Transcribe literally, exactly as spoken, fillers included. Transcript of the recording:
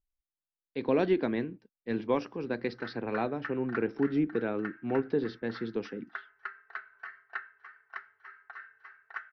Ecològicament, els boscos d'aquesta serralada són un refugi per a moltes espècies d'ocells.